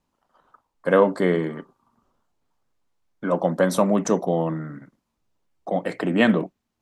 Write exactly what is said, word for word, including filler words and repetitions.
Creo que lo compenso mucho con, con escribiendo.